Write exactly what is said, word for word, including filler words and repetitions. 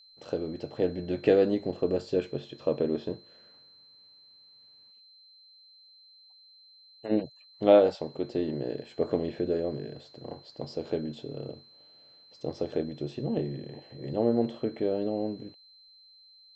Très beau but. Après, il y a le but de Cavani contre Bastia, je sais pas si tu te rappelles aussi. Mm. Ouais, sur le côté, il met, je sais pas comment il fait d'ailleurs, mais c'était un, c'était un sacré but. ce- C'était un sacré but aussi. Non, il y a eu, il y a eu énormément de trucs, euh, énormément de buts.